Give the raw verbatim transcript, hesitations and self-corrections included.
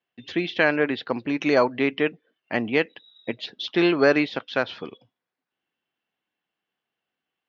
The three standard is completely outdated, and yet it's still very successful.